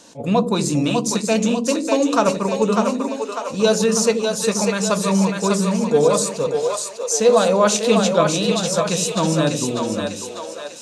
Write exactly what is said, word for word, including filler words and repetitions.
alguma coisa em mente, você perde um tempão, cara, procurando, e às vezes você, você começa a ver uma coisa e não gosta. Sei lá, eu acho que antigamente essa questão, né, do...